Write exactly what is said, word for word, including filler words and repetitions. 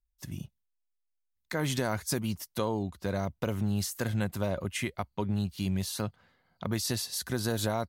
dětství. Každá chce být tou, která první strhne tvé oči a podnítí mysl, aby ses skrze řád